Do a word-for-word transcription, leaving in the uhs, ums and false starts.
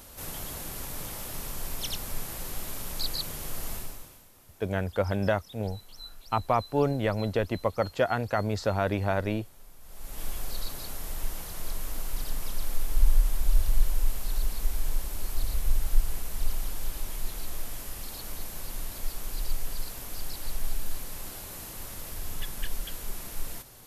Dengan kehendak-Mu, apapun yang menjadi pekerjaan kami sehari-hari,